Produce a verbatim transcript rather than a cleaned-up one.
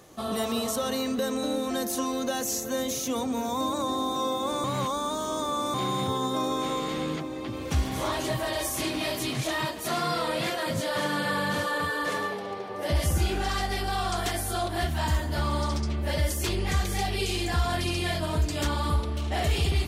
نمیذاریم بمونه تو دست شما. خاک فلسطین یه تیکت تا یه وجب، فلسطین بعدگاه صبح فردا، فلسطین نبض بیداری دنیا. ببینید